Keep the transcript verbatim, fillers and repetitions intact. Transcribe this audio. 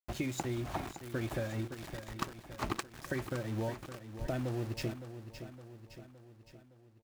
Q C three thirty, three thirty what? Don't bother with the cheap.